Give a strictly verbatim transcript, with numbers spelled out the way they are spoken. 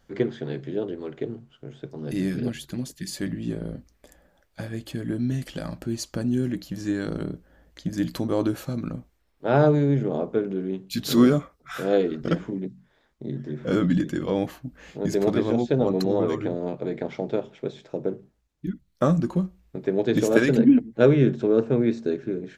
Lequel? Parce qu'il y en avait plusieurs, dis-moi lequel. Parce que je sais qu'on avait Et vu euh, non, plusieurs. justement, c'était celui euh, avec euh, le mec là, un peu espagnol, qui faisait, euh, qui faisait le tombeur de femmes là. Ah oui, oui, je me rappelle de lui. Tu te Ouais, souviens? ouais, il était fou, lui. Il était Ah fou. non, mais il il était était- vraiment fou. On Il se était prenait monté sur vraiment scène à un pour un moment tombeur, avec lui. un, avec un chanteur, je sais pas si tu te rappelles. Hein, de quoi? On était monté Mais sur la c'était scène avec avec. lui, hein. Ah oui, le tournoi de fin, oui, c'était avec lui. Oui.